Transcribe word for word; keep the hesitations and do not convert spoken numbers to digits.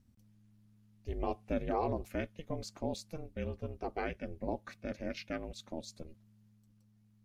Die Material- und Fertigungskosten bilden dabei den Block der Herstellungskosten.